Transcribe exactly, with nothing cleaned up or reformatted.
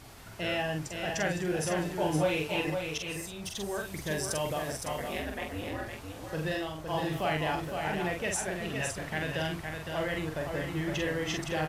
And I tried to do it its own, own way, and it, and it seems to work because it's all about like propaganda. But then I'll, I'll find out. I mean, I guess I think that's kind of done already with like the new generation of